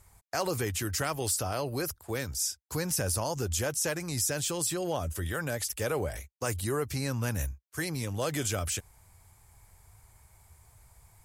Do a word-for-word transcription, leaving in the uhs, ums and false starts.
Elevate your travel style with Quince. Quince has all the jet-setting essentials you'll want for your next getaway, like European linen, premium luggage options.